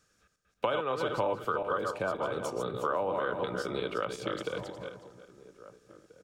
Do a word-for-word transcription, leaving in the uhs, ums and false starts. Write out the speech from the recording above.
Biden also called for a price cap on insulin for all Americans in the address Tuesday.